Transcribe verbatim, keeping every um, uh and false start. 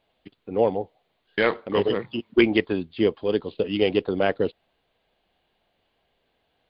the normal. Yep. I mean, okay. we can get to the geopolitical stuff. You can get to the macro.